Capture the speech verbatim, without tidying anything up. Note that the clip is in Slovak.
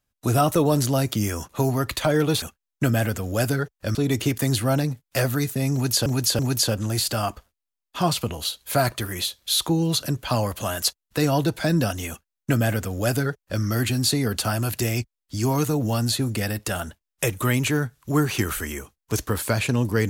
Without the ones like you, who work tirelessly, no matter the weather, and to keep things running, everything would, would, would suddenly stop. Hospitals, factories, schools, and power plants, they all depend on you. No matter the weather, emergency, or time of day, you're the ones who get it done. At Grainger, we're here for you with professional-grade